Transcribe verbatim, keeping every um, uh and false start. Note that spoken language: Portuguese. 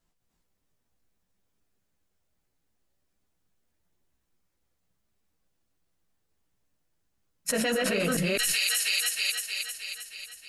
Você fez o quê?